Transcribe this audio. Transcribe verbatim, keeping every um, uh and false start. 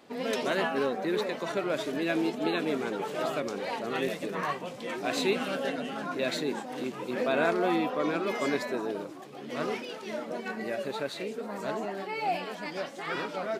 ¿Vale? Pero tienes que cogerlo así. Mira mi, mira mi mano, esta mano, la mano izquierda. Así y así. Y, y pararlo y ponerlo con este dedo. ¿Vale? Y haces así, ¿vale? ¿Vale?